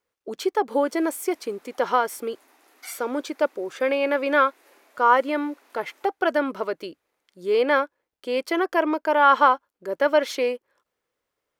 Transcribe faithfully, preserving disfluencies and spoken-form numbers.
उचितभोजनस्य चिन्तितः अस्मि, समुचितपोषणेन विना कार्यं कष्टप्रदं भवति, येन केचन कर्मकराः गतवर्षे